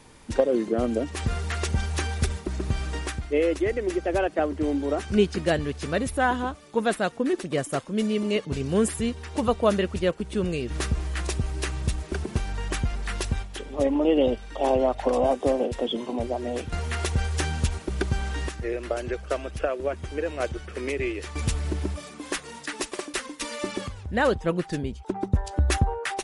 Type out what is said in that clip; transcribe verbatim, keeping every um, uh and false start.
Kampala Uganda. Eh je mu gisagara cya Bujumbura. Ni ikiganiro kimara isaha kuva saa kumi kugera saa kumi n'imwe buri munsi kuva kuwa mbere kugera ku cyumweru. Muri leta ya Colorado leta zunze ubumwe za Amerika. Mbanje kuramutsa abo batumire mwadutumiriye. Nawe turagutumiye.